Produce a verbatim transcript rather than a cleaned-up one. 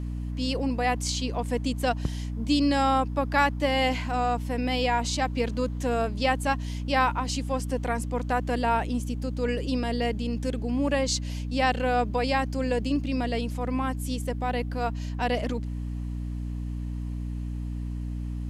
Un băiat și o fetiță. Din păcate, femeia și-a pierdut viața. Ea a și fost transportată la Institutul I M L din Târgu Mureș, iar băiatul, din primele informații, se pare că are rupt